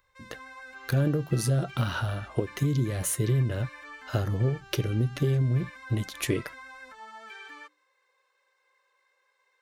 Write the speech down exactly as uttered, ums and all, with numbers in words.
kandi okuza aha hoteeri ya Serena hariho kiromita emwe n'ekicweka.